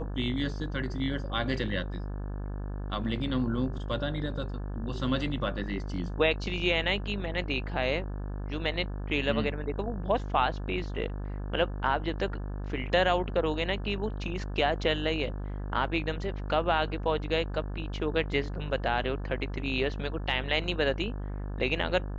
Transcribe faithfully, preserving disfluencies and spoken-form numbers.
Previous से thirty three years आगे चले जाते थे। अब लेकिन हम लोगों को कुछ पता नहीं रहता था, वो समझ ही नहीं पाते थे इस चीज वो। एक्चुअली ये है ना कि मैंने देखा है, जो मैंने ट्रेलर वगैरह में देखा, वो बहुत फास्ट पेस्ड है। मतलब आप जब तक फिल्टर आउट करोगे ना कि वो चीज क्या चल रही है, आप एकदम से कब आगे पहुंच गए कब पीछे हो गए, जैसे तुम बता रहे हो थर्टी थ्री ईयर्स, मेरे को टाइमलाइन नहीं पता थी, लेकिन अगर